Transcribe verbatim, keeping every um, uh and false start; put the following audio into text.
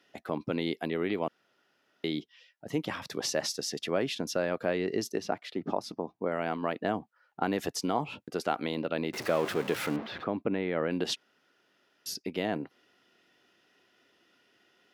a company and you really want to be, I think you have to assess the situation and say, okay, is this actually possible where I am right now? And if it's not, does that mean that I need to go to a different company or industry? Again,